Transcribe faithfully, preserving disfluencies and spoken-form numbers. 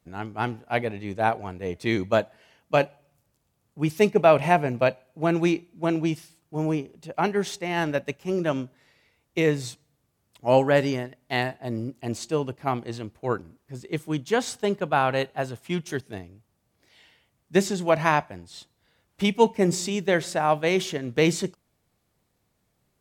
And I'm, I'm, I got to do that one day too. But, but we think about heaven. But when we, when we, when we to understand that the kingdom is already and, and, and still to come is important. Because if we just think about it as a future thing, this is what happens. People can see their salvation basically